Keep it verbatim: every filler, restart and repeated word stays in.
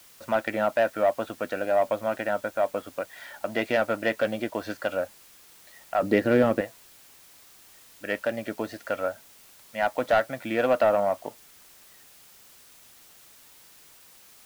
Market यहाँ पे फिर वापस ऊपर चला गया, वापस मार्केट यहाँ पे फिर वापस ऊपर। अब देखिए यहाँ पे ब्रेक करने की कोशिश कर रहा है, आप देख रहे हो यहाँ पे ब्रेक करने की कोशिश कर रहा है। मैं आपको चार्ट में क्लियर बता रहा हूँ आपको।